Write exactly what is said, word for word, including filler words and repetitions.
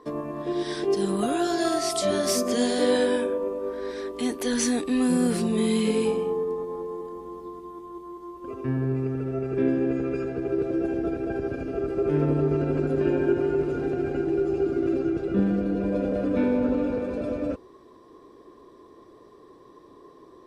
The world is just there, it doesn't move me.